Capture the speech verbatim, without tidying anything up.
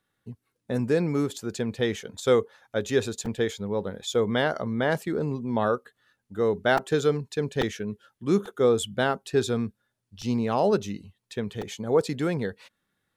and then moves to the temptation. So uh, Jesus' temptation in the wilderness. So Ma- uh, Matthew and Mark go baptism, temptation. Luke goes baptism, genealogy, temptation. Now, what's he doing here?